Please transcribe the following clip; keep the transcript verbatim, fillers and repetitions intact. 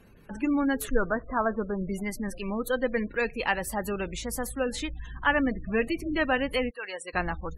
ადგილმონაცვლეობას თავაზობენ ბიზნესმენს კი მოუწოდებენ პროექტი არა საძოვრების შესასვლელში, არამედ გვერდით მდებარე ტერიტორიაზე განახორციელოს.